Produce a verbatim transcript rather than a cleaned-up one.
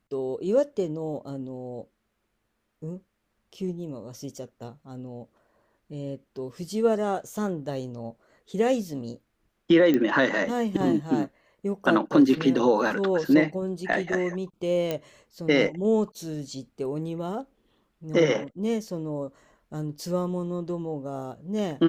と、岩手の、あの、うん急に今忘れちゃった。あの、えーっと、藤原三代の平泉。平泉、はいはい。はいはいはい。よかっあの、金たです色ね。堂があるとこでそうそう、すね。金はいはいはい。色堂を見て、その、え毛津寺ってお庭え、えのえ、ね、その、あの、つわものどもがね、